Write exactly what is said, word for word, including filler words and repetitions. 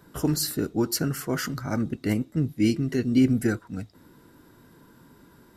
Zentrums für Ozeanforschung haben Bedenken wegen der Nebenwirkungen.